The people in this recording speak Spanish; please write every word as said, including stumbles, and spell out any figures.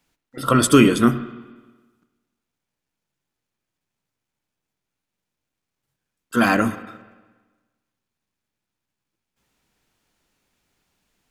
Pues con los tuyos, ¿no? Claro.